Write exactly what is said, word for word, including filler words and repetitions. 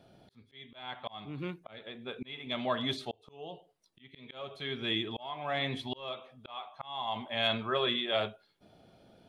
some feedback on mm-hmm. uh, the, needing a more useful tool, you can go to the long range look dot com and really uh,